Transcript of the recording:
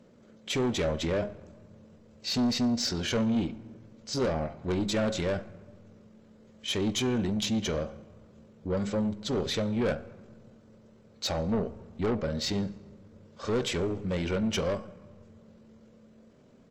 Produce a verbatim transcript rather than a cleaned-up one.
秋皎洁，星星此生意，自尔为佳节。谁知临期者，闻风坐相悦。草木有本心，何求美人折？